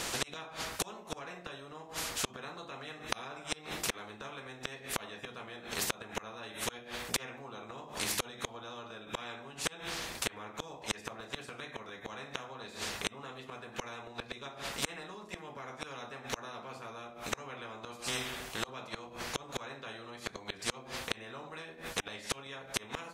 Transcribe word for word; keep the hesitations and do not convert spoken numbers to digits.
Liga con cuarenta y uno, superando también a alguien que lamentablemente falleció también esta temporada y fue Gerd Müller, ¿no? Histórico goleador del Bayern München, que marcó y estableció ese récord de cuarenta goles en una misma temporada de Bundesliga, y en el último partido de la temporada pasada Robert Lewandowski lo batió con cuarenta y uno y se convirtió en el hombre en la historia que más